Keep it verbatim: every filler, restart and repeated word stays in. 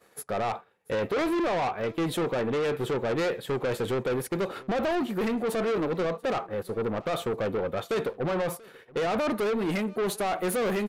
ですから、えー、とりあえず今は、えー、記事紹介で、レイアウト紹介で紹介した状態ですけど、また大きく変更されるようなことがあったら、えー、そこでまた紹介動画出したいと思います。えー、アダルト M に変更した、餌を変